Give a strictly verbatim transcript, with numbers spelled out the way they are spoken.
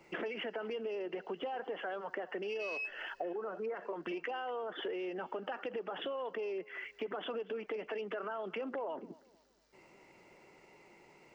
Felices también de, de escucharte, sabemos que has tenido algunos días complicados. Eh, ¿Nos contás qué te pasó? ¿Qué, qué pasó que tuviste que estar internado un tiempo?